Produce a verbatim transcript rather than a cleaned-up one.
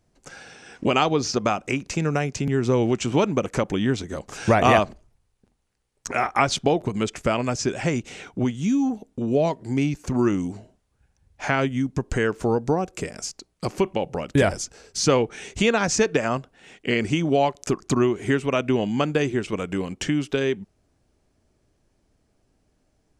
When I was about eighteen or nineteen years old, which wasn't but a couple of years ago, right? Uh, yeah. I spoke with Mister Fallon. I said, hey, will you walk me through how you prepare for a broadcast, a football broadcast? Yeah. So he and I sat down, and he walked th- through, here's what I do on Monday, here's what I do on Tuesday.